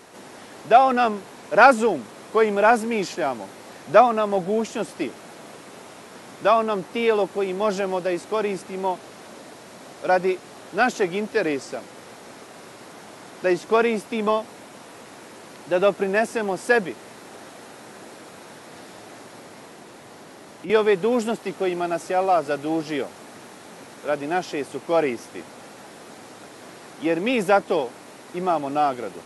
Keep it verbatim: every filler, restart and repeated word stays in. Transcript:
dao nam razum kojim razmišljamo, dao nam mogućnosti, dao nam tijelo koje možemo da iskoristimo radi našeg interesa, da iskoristimo, da doprinesemo sebi. I ove dužnosti kojima nas je Allah zadužio, radi naše su koristi. Jer mi zato imamo nagradu.